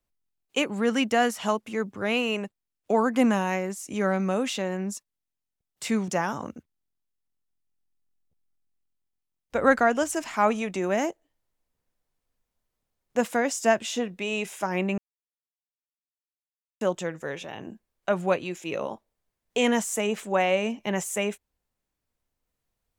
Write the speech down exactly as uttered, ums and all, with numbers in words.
it really does help your brain organize your emotions to down. But regardless of how you do it, the first step should be finding a filtered version of what you feel in a safe way, in a safe